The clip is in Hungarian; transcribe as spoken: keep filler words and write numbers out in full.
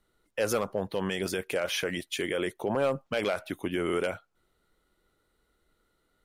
Ezen a ponton még azért kell segítség elég komolyan. Meglátjuk, hogy jövőre